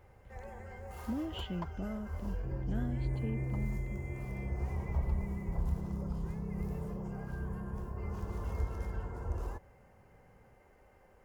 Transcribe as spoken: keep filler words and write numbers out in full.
Маша и папа, Настя и папа.